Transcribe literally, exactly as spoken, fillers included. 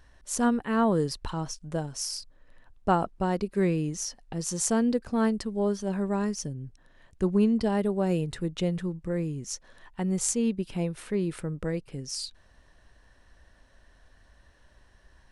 Some hours passed thus, but by degrees, as the sun declined towards the horizon, the wind died away into a gentle breeze, and the sea became free from breakers.